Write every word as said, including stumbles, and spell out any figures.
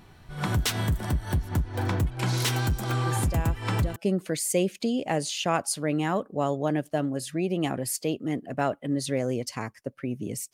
The staff ducking for safety as shots ring out while one of them was reading out a statement about an Israeli attack the previous day.